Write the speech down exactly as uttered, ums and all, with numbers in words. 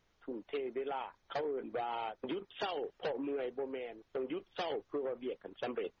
ทุ่มเทเวลาเขาเอิ้นว่าหยุดเช้าเพราะเมื่อยบ่แม่นต้องหยุดเช้าเพื่อว่าเวียกกันสำเร็จ